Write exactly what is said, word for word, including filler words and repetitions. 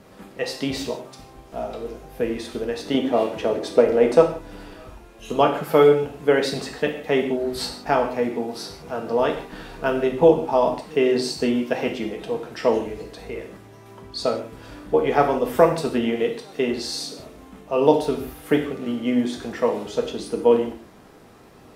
S D slot uh, for use with an S D card, which I'll explain later. The microphone, various interconnect cables, power cables and the like. And the important part is the, the head unit or control unit here. So what you have on the front of the unit is a lot of frequently used controls, such as the volume